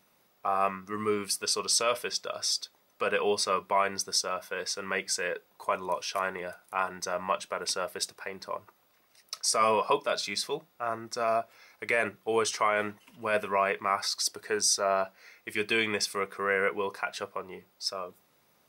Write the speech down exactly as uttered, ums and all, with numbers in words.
um, removes the sort of surface dust, but it also binds the surface and makes it quite a lot shinier and a much better surface to paint on. So I hope that's useful, and uh, again, always try and wear the right masks, because uh, if you're doing this for a career, it will catch up on you. So